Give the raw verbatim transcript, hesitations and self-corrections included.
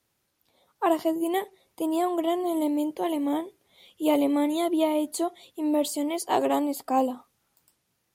Argentina tenía un gran elemento alemán y Alemania había hecho inversiones a gran escala.